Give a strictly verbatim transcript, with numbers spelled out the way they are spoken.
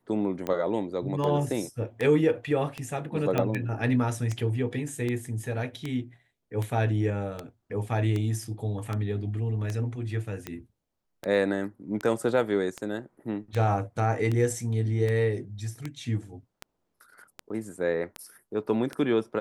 Túmulo de Vagalumes, alguma coisa assim? Nossa, eu ia. Pior que, sabe Os quando eu tava vendo Vagalumes. animações que eu vi, eu pensei assim, será que eu faria, eu faria isso com a família do Bruno, mas eu não podia fazer. É, né? Então você já viu esse, né? Hum. Já, tá? Ele assim, ele é destrutivo. Pois é. Eu tô muito curioso